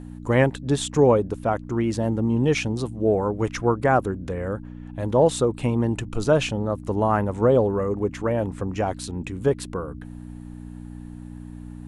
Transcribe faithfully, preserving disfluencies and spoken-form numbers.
Grant destroyed the factories and the munitions of war which were gathered there, and also came into possession of the line of railroad which ran from Jackson to Vicksburg.